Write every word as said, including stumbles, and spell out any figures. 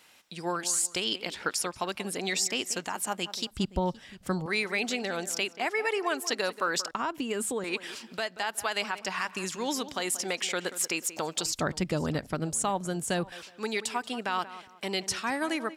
your state. It hurts the Republicans in your state. So that's how they keep people from rearranging their own state. Everybody wants to go first, obviously, but that's why they have to have these rules in place to make sure that states don't just start to go in it for themselves. And so when you're talking about an entirely